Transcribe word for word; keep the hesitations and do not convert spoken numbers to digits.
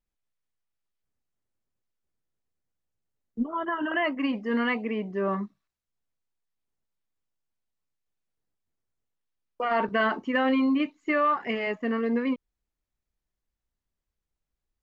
No, no, non è grigio, non è grigio. Guarda, ti do un indizio e se non lo indovini